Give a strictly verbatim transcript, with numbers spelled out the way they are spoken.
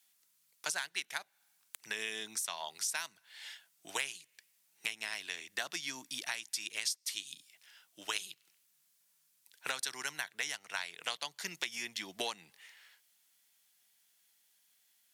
ภาษาอังกฤษครับหนึ่ง สอง สาม wait ง่ายๆเลย W E I G S T wait เราจะรู้น้ำหนักได้อย่างไรเราต้องขึ้นไปยืนอยู่บน